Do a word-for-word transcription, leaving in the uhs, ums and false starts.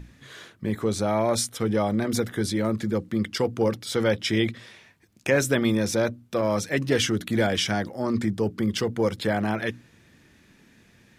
Méghozzá azt, hogy a Nemzetközi Antidoping Csoport Szövetség kezdeményezett az Egyesült Királyság antidoping csoportjánál egy